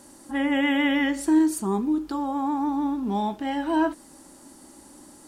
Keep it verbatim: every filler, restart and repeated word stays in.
Et cinq cents moutons, mon père a